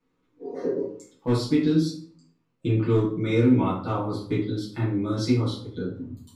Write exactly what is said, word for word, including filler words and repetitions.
Hospitals include Mary Martha Hospitals and Mercy Hospital.